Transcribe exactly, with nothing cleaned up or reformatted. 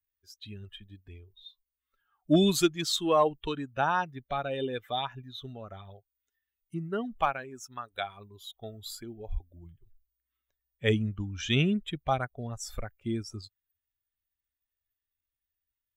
diante de Deus. Usa de sua autoridade para elevar-lhes o moral e não para esmagá-los com o seu orgulho. É indulgente para com as fraquezas